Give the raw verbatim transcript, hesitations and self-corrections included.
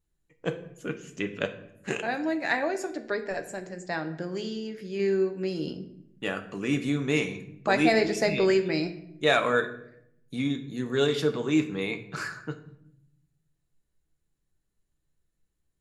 So stupid. I'm like, I always have to break that sentence down. Believe you me. Yeah, believe you me. Why believe can't they just say me. believe me? Yeah, or you you really should believe me.